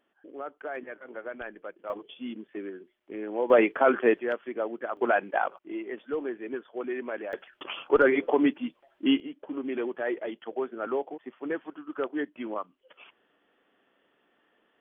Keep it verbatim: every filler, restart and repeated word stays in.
ungakanya kangakanani but awuchiyi umsebenzi ngoba i-culture yethu e-Africa ukuthi akulandaba as long as yena eziholela imali yakhe. Kodwa ke i-committee ikhulumile ukuthi ayithokozi ngalokho, sifune futhi ukuthi kuyedingwa